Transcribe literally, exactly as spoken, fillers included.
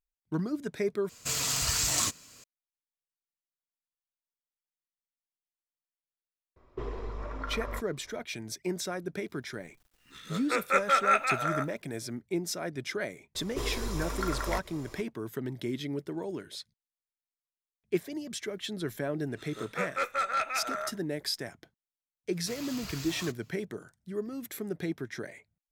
Remove the paper. Check for obstructions inside the paper tray. Use a flashlight to view the mechanism inside the tray to make sure nothing is blocking the paper from engaging with the rollers. If any obstructions are found in the paper path, skip to the next step. Examine the condition of the paper you removed from the paper tray.